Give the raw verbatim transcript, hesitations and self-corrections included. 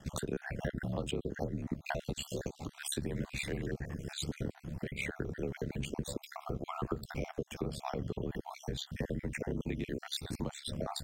是还然后就是我们开始四点是是make sure that the conventions are whatever they have to apply the way it is and try to get as much as possible.